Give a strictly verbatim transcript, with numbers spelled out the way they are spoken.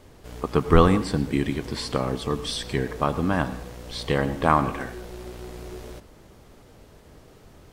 But the brilliance and beauty of the stars are obscured by the man staring down at her.